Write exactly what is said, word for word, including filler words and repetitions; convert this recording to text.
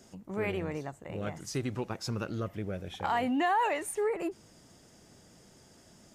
Really, really, really lovely. Well, yes. I'd see if you brought back some of that lovely weather, shall we? I know, it's really